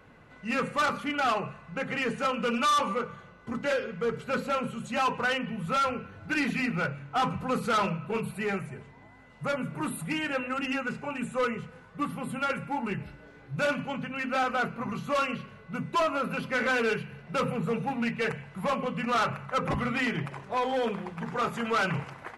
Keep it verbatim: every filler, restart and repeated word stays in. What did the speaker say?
E a fase final da criação da nova prestação social para a inclusão dirigida à população com deficiências. Vamos prosseguir a melhoria das condições dos funcionários públicos, dando continuidade às progressões de todas as carreiras da função pública que vão continuar a progredir ao longo do próximo ano.